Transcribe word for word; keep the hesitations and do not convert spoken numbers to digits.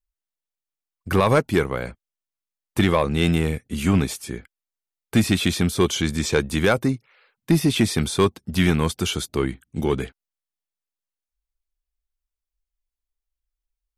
Глава первая. Треволнения юности. тысяча семьсот шестьдесят девятый — тысяча семьсот девяносто шестой годы.